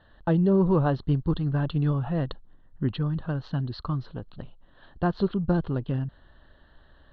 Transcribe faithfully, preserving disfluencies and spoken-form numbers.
"I know who has been putting that in your head," rejoined Helston disconsolately. "That's little Bertel again.